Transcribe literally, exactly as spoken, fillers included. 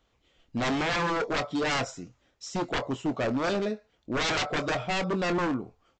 na moyo wa kiasi, si kwa kusuka nywele wala kwa dhahabu na lulu